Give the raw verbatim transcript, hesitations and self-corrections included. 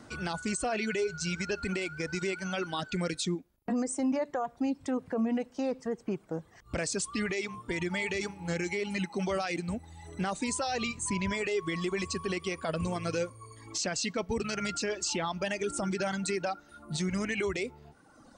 നഫീസ അലിയുടെ ജീവിതത്തിന്റെ ഗതിവേഗങ്ങൾ മാറ്റിമറിച്ചു. Miss India taught me to communicate with people. പ്രശസ്തിയുടെയും പെരുമയുടെയും നെറുകയിൽ നിൽക്കുമ്പോഴായിരുന്നു നഫീസ അലി സിനിമയുടെ വെള്ളി വെളിച്ചത്തിലേക്ക് കടന്നു വന്നത്. ശശി കപൂർ നിർമ്മിച്ച് ശ്യാം ബെനഗൽ സംവിധാനം ചെയ്ത ജുനൂനിലൂടെ